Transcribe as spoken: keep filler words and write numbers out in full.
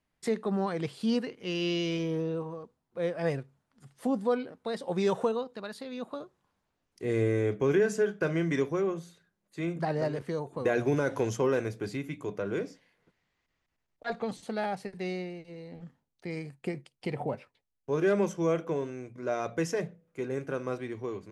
Es como elegir, eh, eh, a ver, fútbol, pues, o videojuego, ¿te parece videojuego? Eh, podría ser también videojuegos, sí, Dale, dale, también. De videojuego. alguna consola en específico, tal vez. ¿Cuál consola se te, te- que- quieres jugar? Podríamos jugar con la P C, que le entran más videojuegos,